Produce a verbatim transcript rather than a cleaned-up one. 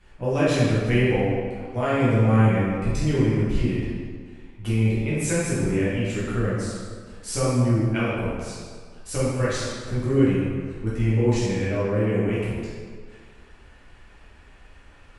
A legend or fable, lying in the mind and continually repeated, gained insensibly at each recurrence some new eloquence, some fresh congruity with the emotion it had already awakened.